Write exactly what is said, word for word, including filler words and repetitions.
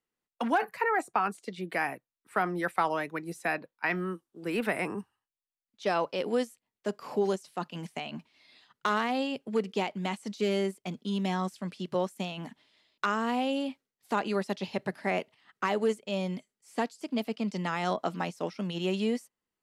What kind of response did you get from your following when you said, I'm leaving? Joe, it was the coolest fucking thing. I would get messages and emails from people saying, I thought you were such a hypocrite. I was in such significant denial of my social media use.